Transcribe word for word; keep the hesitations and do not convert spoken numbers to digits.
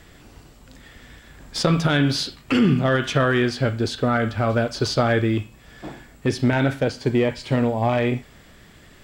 Sometimes our acharyas have described how that society is manifest to the external eye